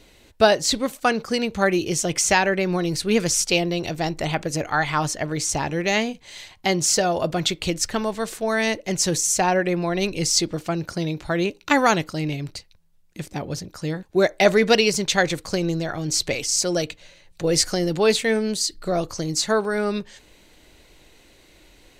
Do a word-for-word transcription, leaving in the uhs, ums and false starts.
But Super Fun Cleaning Party is like Saturday mornings. We have a standing event that happens at our house every Saturday. And so a bunch of kids come over for it. And so Saturday morning is Super Fun Cleaning Party, ironically named, if that wasn't clear, where everybody is in charge of cleaning their own space. So like boys clean the boys' rooms, girl cleans her room.